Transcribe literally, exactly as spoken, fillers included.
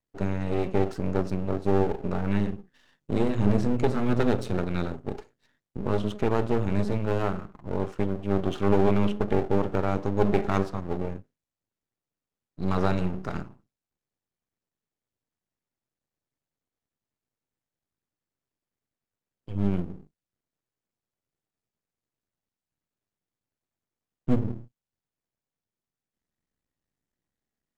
हैं, एक एक सिंगल सिंगल जो गाने हैं ये हनी सिंह के समय तक अच्छे लगने लग गए थे। बस उसके बाद जब हनी सिंह गया और फिर जो दूसरे लोगों ने उसको टेक ओवर करा तो वो बेकार सा हो गया, मजा नहीं आता है। हम्म। हम्म।